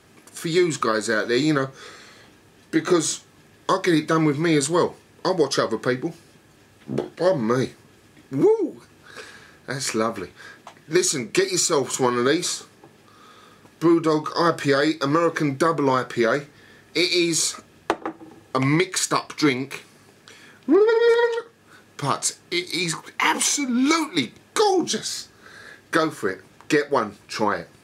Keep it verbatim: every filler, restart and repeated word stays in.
for you guys out there, you know, because I get it done with me as well. I watch other people. Pardon me. Woo! That's lovely. Listen, get yourselves one of these. Brewdog I P A, American Double I P A. It is a mixed up drink, but it is absolutely gorgeous. Go for it. Get one. Try it.